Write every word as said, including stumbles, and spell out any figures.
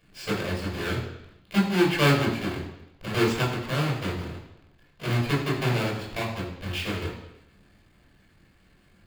said Elzevir. "Give me a charge or two, and there's half a crown for you." And he took the coin out of his pocket and showed it.